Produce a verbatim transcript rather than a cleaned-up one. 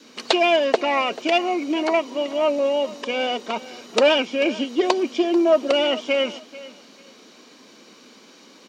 Czeka, через minut голубчика, брешеш, дівчино, брешеш.